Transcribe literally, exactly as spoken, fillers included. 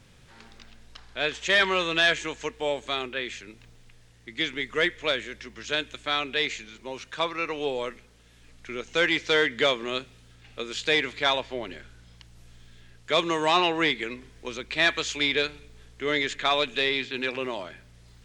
As chairman of the National Football Foundation, it gives me great pleasure to present the Foundation's most coveted award to the thirty-third Governor of the state of California. Governor Ronald Reagan was a campus leader during his college days in Illinois.